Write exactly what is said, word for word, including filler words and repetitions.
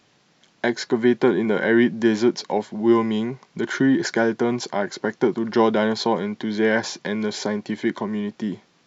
excavated in the arid deserts of Wyoming the tree skeletons are expected to draw dinosaur enthusiasts and the scientific community